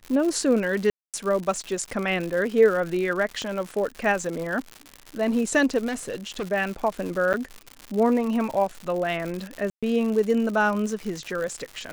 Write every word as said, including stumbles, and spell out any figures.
No sooner did this robustious commander hear of the erection of Fort Casimir than he sent a message to Van Poffenburgh, warning him off the land as being within the bounds of his jurisdiction.